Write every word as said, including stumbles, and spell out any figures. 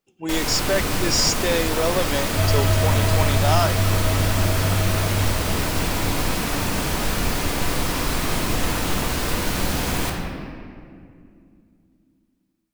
We expect this stay relevant until twenty twenty-nine.